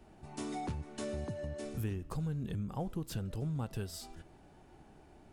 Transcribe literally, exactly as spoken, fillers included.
Willkommen im Autozentrum Mathis.